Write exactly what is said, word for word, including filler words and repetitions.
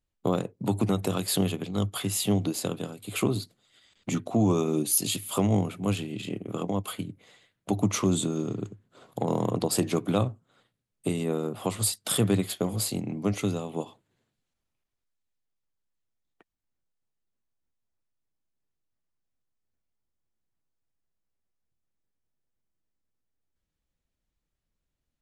Ouais, beaucoup d'interactions et j'avais l'impression de servir à quelque chose. Du coup, euh, c'est- j'ai vraiment, moi, j'ai j'ai vraiment appris beaucoup de choses euh, en- dans ces jobs-là. Et euh, franchement, c'est une très belle expérience, c'est une bonne chose à avoir.